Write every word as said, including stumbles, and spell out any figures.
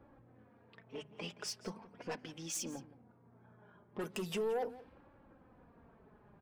el texto rapidísimo, porque yo